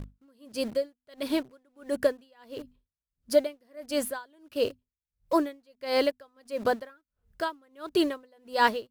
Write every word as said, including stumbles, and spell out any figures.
मुंहिंजी दिलि तॾहिं बुॾ-बुॾ कंदी आहे, जॾहिं घर जे ज़ालुनि खे उन्हनि जे कयल कम जे बदिरां का मञोती न मिलंदी आहे।